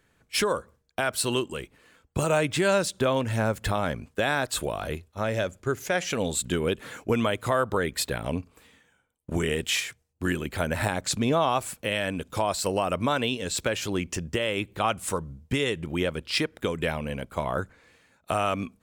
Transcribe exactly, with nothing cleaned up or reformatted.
Sure, absolutely. But I just don't have time. That's why I have professionals do it when my car breaks down, which really kind of hacks me off and costs a lot of money, especially today. God forbid we have a chip go down in a car. Um,